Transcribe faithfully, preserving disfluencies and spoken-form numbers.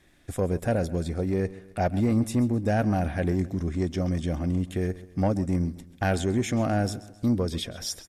متفاوت‌تر از بازی‌های قبلی این تیم بود در مرحله گروهی جام جهانی که ما دیدیم. ارزیابی شما از این بازی چه است؟